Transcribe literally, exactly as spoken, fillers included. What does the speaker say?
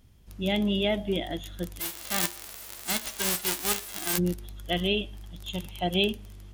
Иани иаби азхаҵаҩцәан. Аҷкәынгьы урҭ амҩаԥҵҟьареи ачарҳәареи